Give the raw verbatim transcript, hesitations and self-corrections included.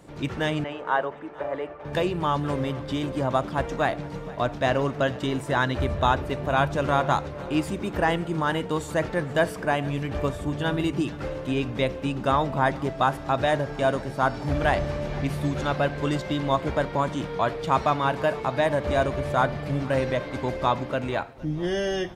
इतना ही नहीं, आरोपी पहले कई मामलों में जेल की हवा खा चुका है और पैरोल पर जेल से आने के बाद से फरार चल रहा था। एसीपी क्राइम की माने तो सेक्टर दस क्राइम यूनिट को सूचना मिली थी कि एक व्यक्ति गांव घाट के पास अवैध हथियारों के साथ घूम रहा है। इस सूचना पर पुलिस टीम मौके पर पहुंची और छापा मारकर अवैध हथियारों के साथ घूम रहे व्यक्ति को काबू कर लिया। ये